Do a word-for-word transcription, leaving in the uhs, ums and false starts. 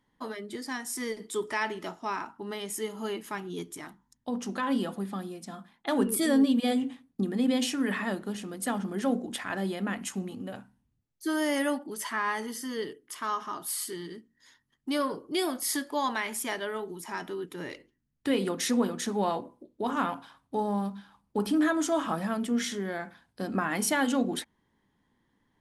我们就算是煮咖喱的话，我们也是会放椰浆。哦，煮咖喱也会放椰浆。哎，我记得那嗯嗯，边你们那边是不是还有一个什么叫什么肉骨茶的，也蛮出名的？对，肉骨茶就是超好吃。你有你有吃过马来西亚的肉骨茶，对不对？对，有吃过，有吃过。我好像我我听他们说，好像就是呃，马来西亚的肉骨茶。